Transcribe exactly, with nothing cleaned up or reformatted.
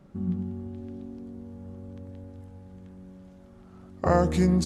I can